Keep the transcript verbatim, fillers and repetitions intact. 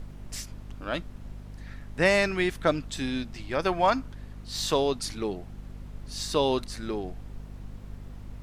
right? Then we've come to the other one, Swords Law. Swords Law.